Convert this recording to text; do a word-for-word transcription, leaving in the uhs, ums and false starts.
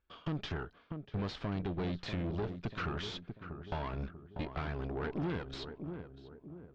hunter who must find a way to lift the curse on the island where it lives.